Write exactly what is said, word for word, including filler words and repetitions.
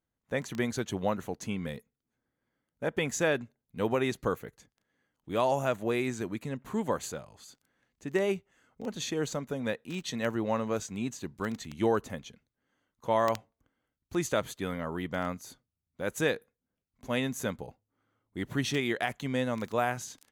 Thanks for being such a wonderful teammate. That being said, nobody is perfect. We all have ways that we can improve ourselves. Today, we want to share something that each and every one of us needs to bring to your attention. Carl, please stop stealing our rebounds. That's it. Plain and simple. We appreciate your acumen on the glass